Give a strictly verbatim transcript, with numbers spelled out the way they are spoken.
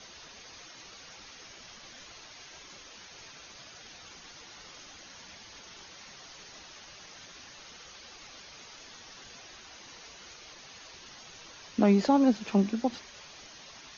나 이사하면서 전기버스